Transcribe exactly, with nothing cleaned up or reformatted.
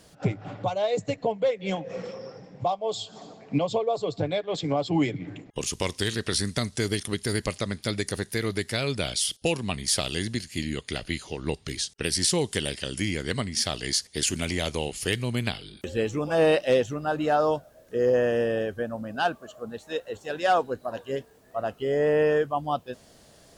Para este convenio vamos no solo a sostenerlo, sino a subirlo. Por su parte, el representante del Comité Departamental de Cafeteros de Caldas por Manizales, Virgilio Clavijo López, precisó que la alcaldía de Manizales es un aliado fenomenal. Es un, es un aliado eh, fenomenal, pues con este, este aliado, pues para qué, para qué vamos a tener